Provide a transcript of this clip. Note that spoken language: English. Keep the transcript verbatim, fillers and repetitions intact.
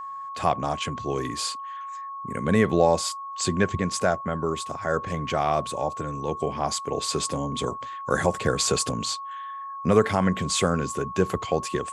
top-notch employees. You know, many have lost significant staff members to higher paying jobs, often in local hospital systems or, or healthcare systems. Another common concern is the difficulty of